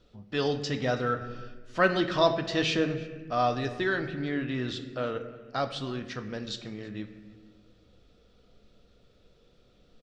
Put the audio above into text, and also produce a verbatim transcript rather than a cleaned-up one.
build together. Friendly competition. Uh, the Ethereum community is an absolutely tremendous community.